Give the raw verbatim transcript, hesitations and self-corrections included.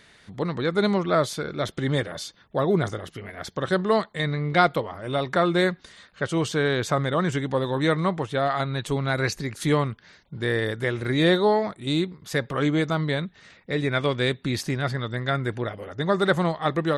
Bueno, pues ya tenemos las, las primeras, o algunas de las primeras. Por ejemplo, en Gátova, el alcalde Jesús eh, Salmerón y su equipo de gobierno pues ya han hecho una restricción de, del riego y se prohíbe también el llenado de piscinas que no tengan depuradora. Tengo al teléfono al propio